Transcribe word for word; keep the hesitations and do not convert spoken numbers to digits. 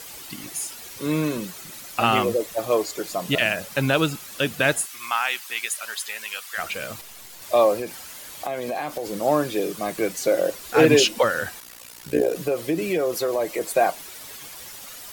fifties. Mm. And um, he was like the host or something. Yeah, and that was like that's my biggest understanding of Groucho. Oh, it, I mean, apples and oranges, my good sir. I'm it sure. Is, the the videos are like it's that